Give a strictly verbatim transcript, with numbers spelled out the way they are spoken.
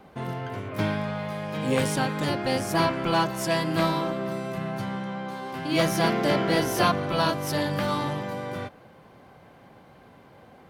Je za tebe zaplaceno, je za tebe zaplaceno.